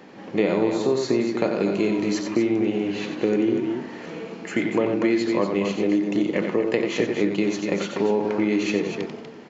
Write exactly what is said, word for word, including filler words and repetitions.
They also safeguard against discriminatory treatment based on nationality and protection against expropriation.